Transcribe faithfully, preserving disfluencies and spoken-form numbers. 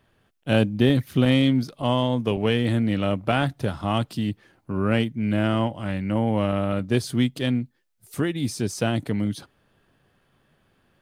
Uh, Flames all the way, Hanila. Back to hockey right now. I know uh, this weekend, Freddie Sasakamoose